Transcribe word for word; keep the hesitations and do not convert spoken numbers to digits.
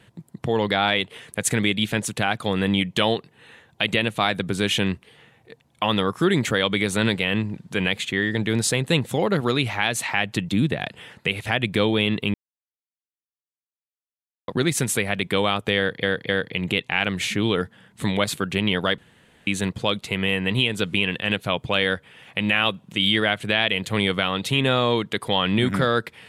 portal guy that's going to be a defensive tackle, and then you don't identify the position on the recruiting trail, because then again, the next year you're going to do the same thing. Florida really has had to do that. They have had to go in and really since they had to go out there and get Adam Schuler from West Virginia, right? Season plugged him in, then he ends up being an N F L player. And now the year after that, Antonio Valentino, Daquan Newkirk, mm-hmm.